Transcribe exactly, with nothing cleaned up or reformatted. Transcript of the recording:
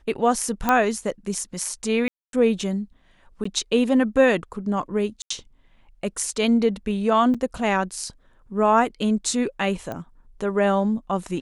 It was supposed that this mysterious region, which even a bird could not reach, extended beyond the clouds right into Aether, the realm of the